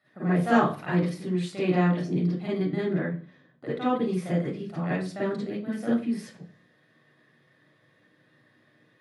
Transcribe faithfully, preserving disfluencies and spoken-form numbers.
For myself, I'd as sooner stayed out as an independent member, but Daubeny said that he thought I was bound to make myself useful.